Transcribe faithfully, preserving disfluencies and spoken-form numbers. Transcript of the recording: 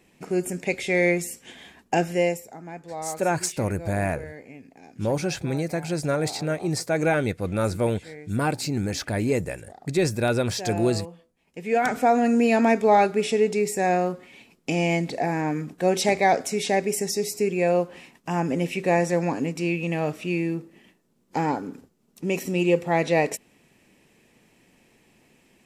Include some pictures of this on my blog. strach story kropka p l. Możesz mnie także znaleźć na Instagramie pod nazwą Marcin Myszka jeden, gdzie zdradzam szczegóły z... If you aren't following me on my blog, be sure to do so. And um, go check out Two Shabby Sisters Studio. Um, and if you guys are wanting to do, you know, a few um, mixed media projects,